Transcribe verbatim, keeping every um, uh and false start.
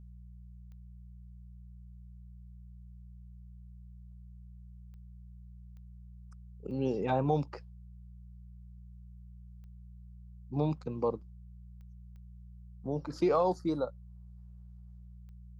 يعني ممكن ممكن برضه. ممكن في اه وفي لا.